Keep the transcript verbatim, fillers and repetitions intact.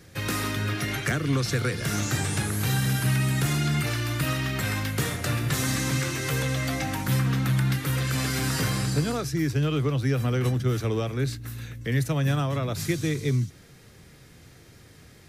Carlos Herrera. Señoras y señores, buenos días, me alegro mucho de saludarles. En esta mañana, ahora a las siete en